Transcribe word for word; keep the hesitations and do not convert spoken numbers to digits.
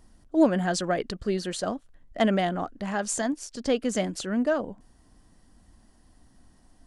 A woman has a right to please herself, and a man ought to have sense to take his answer and go.